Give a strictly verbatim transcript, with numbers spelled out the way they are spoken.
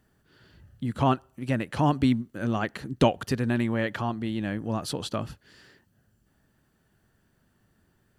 You can't, again, it can't be like doctored in any way. It can't be, you know, all that sort of stuff.